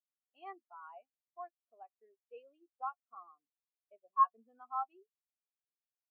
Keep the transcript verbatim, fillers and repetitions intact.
and by sports collectors daily dot com. If it happens in the hobby,